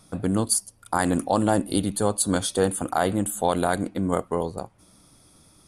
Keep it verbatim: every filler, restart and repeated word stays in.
Er benutzt einen Online-Editor zum Erstellen von eigenen Vorlagen im Webbrowser.